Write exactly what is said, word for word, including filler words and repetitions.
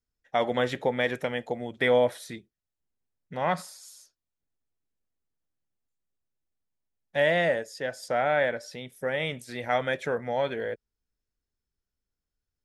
Algumas de comédia também, como The Office. Nossa. É, C S I era assim, Friends e How I Met Your Mother.